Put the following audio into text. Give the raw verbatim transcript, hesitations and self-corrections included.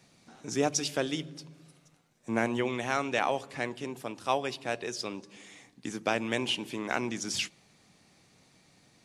Sie hat sich verliebt in einen jungen Herrn, der auch kein Kind von Traurigkeit ist, und diese beiden Menschen fingen an, dieses